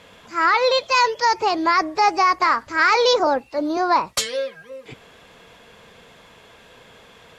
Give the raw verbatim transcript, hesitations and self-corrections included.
थाली टाइम तो थे नादा जाता थाली होट तो नहीं हुआ।